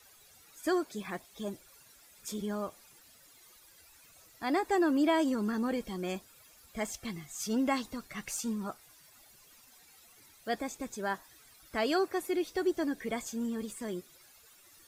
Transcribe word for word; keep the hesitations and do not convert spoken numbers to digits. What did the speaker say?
早期発見、治療。あなたの未来を守るため、確かな信頼と確信を。私たちは多様化する人々の暮らしに寄り添い、